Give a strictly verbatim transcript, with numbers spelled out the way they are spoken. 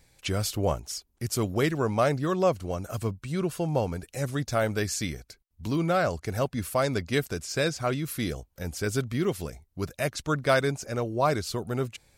Just once. It's a way to remind your loved one of a beautiful moment every time they see it. Blue Nile can help you find the gift that says how you feel and says it beautifully with expert guidance and a wide assortment of